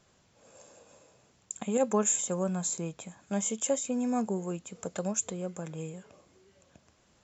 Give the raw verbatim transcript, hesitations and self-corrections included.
а я больше всего на свете но сейчас я не могу выйти потому что я болею